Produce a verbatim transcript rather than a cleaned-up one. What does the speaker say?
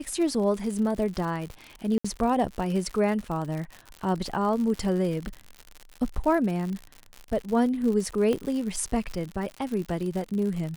Six years old, his mother died, and he was brought up by his grandfather, Abd al-Muttalib, a poor man, but one who was greatly respected by everybody that knew him.